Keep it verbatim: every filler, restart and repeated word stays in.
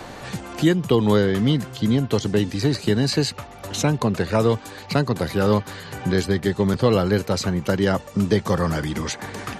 ciento nueve mil quinientos veintiséis jienenses se han contagiado, se han contagiado desde que comenzó la alerta sanitaria de coronavirus.